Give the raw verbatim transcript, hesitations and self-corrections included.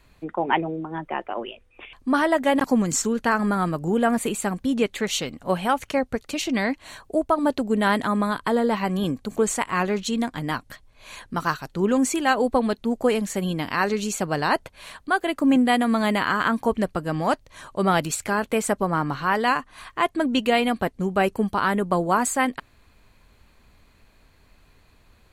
kung anong mga gagawin. Mahalaga na kumonsulta ang mga magulang sa isang pediatrician o healthcare practitioner upang matugunan ang mga alalahanin tungkol sa allergy ng anak. Makakatulong sila upang matukoy ang sanhi ng allergy sa balat, magrekomenda ng mga naaangkop na paggamot o mga diskarte sa pamamahala at magbigay ng patnubay kung paano bawasan